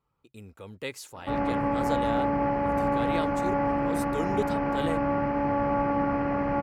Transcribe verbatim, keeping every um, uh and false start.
Income tax file केलो ना जाल्यार अधिकारी आमचेर बरोच दंड थापतले.